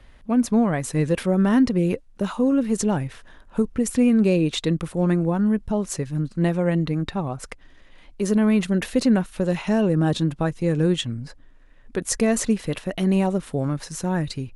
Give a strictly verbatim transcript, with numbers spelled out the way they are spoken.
Once more I say that for a man to be, the whole of his life, hopelessly engaged in performing one repulsive and never-ending task, is an arrangement fit enough for the hell imagined by theologians, but scarcely fit for any other form of society.